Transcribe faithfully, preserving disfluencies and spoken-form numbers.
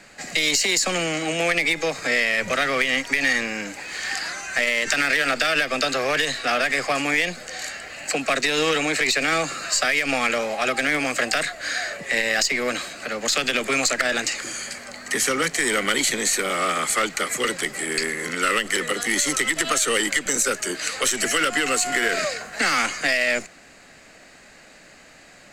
Y sí, son un, un muy buen equipo, eh, por algo vienen, vienen eh, tan arriba en la tabla con tantos goles, la verdad que juegan muy bien. Fue un partido duro, muy friccionado, sabíamos a lo, a lo que nos íbamos a enfrentar, eh, así que bueno, pero por suerte lo pudimos sacar adelante. Te salvaste de la amarilla en esa falta fuerte que en el arranque del partido hiciste. ¿Qué te pasó ahí? ¿Qué pensaste? ¿O se te fue la pierna sin querer? No, eh...